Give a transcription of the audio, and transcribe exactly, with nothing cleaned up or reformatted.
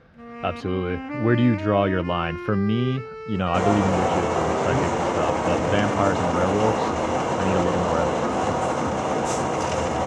Absolutely. Where do you draw your line? For me, you know, I believe in legit psychic and stuff, but vampires and werewolves, I need a little more evidence.